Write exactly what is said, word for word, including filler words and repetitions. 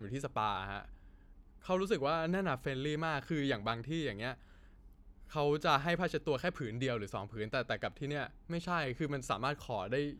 อยู่ที่สปาฮะเขารู้สึกว่านั่นน่ะเฟรนลี่มากคืออย่างบางที่อย่างเงี้ยเขาจะให้ผ้าเช็ดตัวแค่ผืนเดียวหรือสองผืนแต่แต่กับที่เนี้ยไม่ใช่คือมันสามารถขอได้